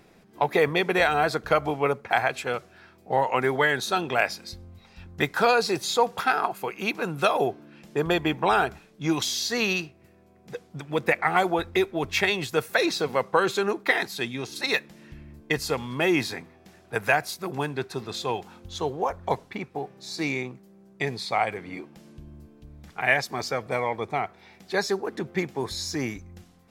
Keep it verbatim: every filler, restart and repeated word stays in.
Okay, maybe their eyes are covered with a patch or, or, or they're wearing sunglasses. Because it's so powerful, even though they may be blind, you'll see th- what the eye will, it will change the face of a person who can't see. You'll see it. It's amazing that that's the window to the soul. So what are people seeing inside of you? I ask myself that all the time. Jesse, what do people see